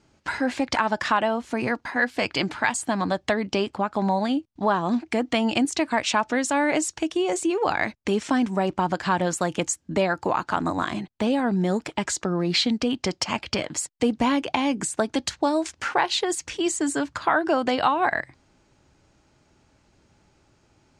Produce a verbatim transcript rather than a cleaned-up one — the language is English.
Perfect avocado for your perfect impress them on the third date guacamole? Well, good thing Instacart shoppers are as picky as you are. They find ripe avocados like it's their guac on the line. They are milk expiration date detectives. They bag eggs like the twelve precious pieces of cargo they are.